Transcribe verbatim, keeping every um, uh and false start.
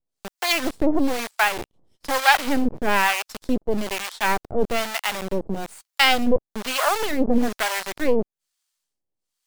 trying to humbly fight to let him try to keep the knitting shop open and in business. And the only reason his brothers agree